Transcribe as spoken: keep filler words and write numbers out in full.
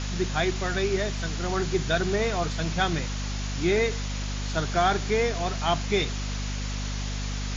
दिखाई पड़ रही है संक्रमण की दर में और संख्या में, ये सरकार के और आपके